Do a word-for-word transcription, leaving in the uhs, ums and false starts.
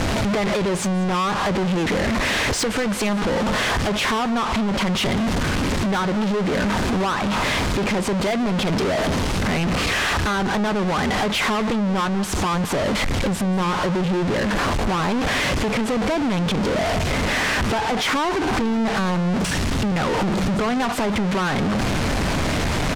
then it is not a behavior. So for example, a child not paying attention, not a behavior. Why? Because a dead man can do it, right? Um, another one, a child being non-responsive is not a behavior. Why? Because a dead man can do it. But a child being, um, you know, going outside to run,